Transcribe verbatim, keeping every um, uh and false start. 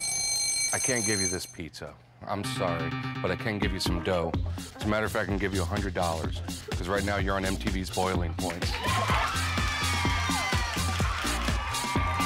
I can't give you this pizza. I'm sorry, but I can give you some dough. As a matter of fact, I can give you one hundred dollars, because right now you're on M T V's Boiling Point.